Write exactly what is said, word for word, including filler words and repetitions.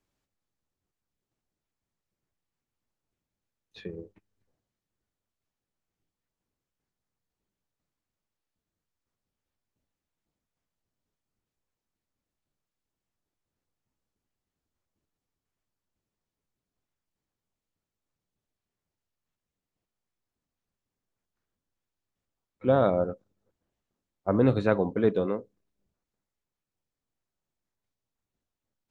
Sí, claro. A menos que sea completo, ¿no?